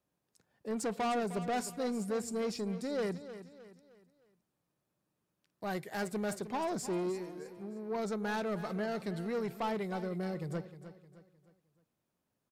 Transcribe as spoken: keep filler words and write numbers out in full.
Insofar as the best things this nation did, like as domestic policy, was a matter of Americans really fighting other Americans. Like,